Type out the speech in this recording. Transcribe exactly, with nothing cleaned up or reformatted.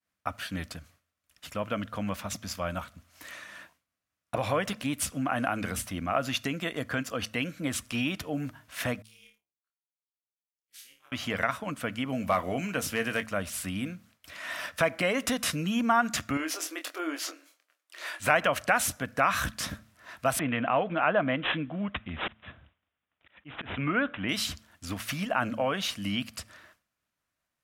Abschnitte. Ich glaube, damit kommen wir fast bis Weihnachten. Aber heute geht es um ein anderes Thema. Also ich denke, ihr könnt es euch denken, es geht um Vergebung. Hier Rache und Vergebung. Warum? Das werdet ihr gleich sehen. Vergeltet niemand Böses mit Bösem. Seid auf das bedacht, was in den Augen aller Menschen gut ist. Ist es möglich, so viel an euch liegt,